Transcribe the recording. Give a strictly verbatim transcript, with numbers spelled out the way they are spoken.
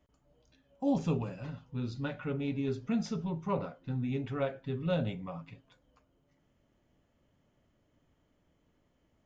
Authorware was Macromedia's principal product in the interactive learning market.